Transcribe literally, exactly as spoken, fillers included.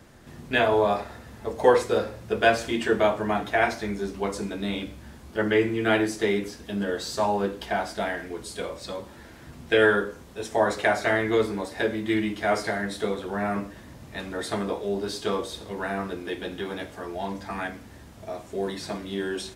Now, uh, of course, the, the best feature about Vermont Castings is what's in the name. They're made in the United States, and they're a solid cast iron wood stove. So they're, as far as cast iron goes, the most heavy-duty cast iron stoves around, and they're some of the oldest stoves around, and they've been doing it for a long time, uh, forty some years.